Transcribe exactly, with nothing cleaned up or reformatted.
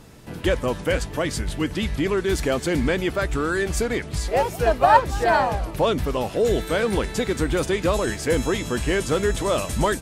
Get the best prices with deep dealer discounts and manufacturer incentives. It's the Boat Show. Fun for the whole family. Tickets are just eight dollars and free for kids under twelve. March